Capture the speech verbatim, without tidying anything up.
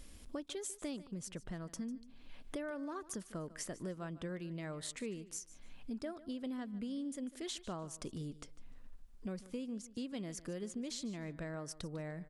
Well, just think, Mister Pendleton, there are lots of folks that live on dirty, narrow streets and don't even have beans and fish balls to eat, nor things even as good as missionary barrels to wear.